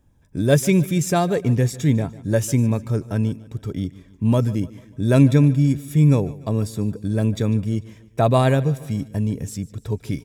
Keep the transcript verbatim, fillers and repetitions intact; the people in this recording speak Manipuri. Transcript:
ꯂꯁꯤꯡ ꯐꯤ ꯁꯥꯕ ꯏꯟꯗꯁꯇ꯭ꯔꯤꯅ ꯂꯁꯤꯡ ꯃꯈꯜ ꯑꯅꯤ ꯄꯨꯊꯣꯛꯏ ꯃꯗꯨꯗꯤ ꯂꯪꯖꯝꯒꯤ ꯐꯤꯉꯧ ꯑꯃꯁꯨꯡ ꯂꯪꯖꯝꯒꯤ ꯇꯕꯥꯔꯕ ꯐꯤ ꯑꯅꯤ ꯑꯁꯤ ꯄꯨꯊꯣꯛꯈꯤ꯫